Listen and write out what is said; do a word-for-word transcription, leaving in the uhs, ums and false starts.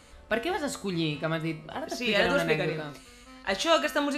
Per què vas escollir, que m'has dit? Ara t'explicaré una anècdota. Això, aquesta música